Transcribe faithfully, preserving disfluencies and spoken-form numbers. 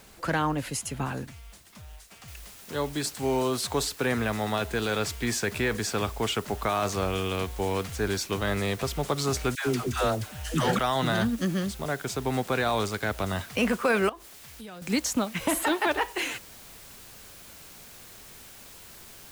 Kravne festival. Ja, v bistvu skozi spremljamo malo tele razpise, kje bi se lahko še pokazali po celi Sloveniji. Pa smo pač zasledili za Kravne. Uh -huh. Smo rekli, se bomo prijavili, zakaj pa ne. In kako je bilo? Ja, odlično, super.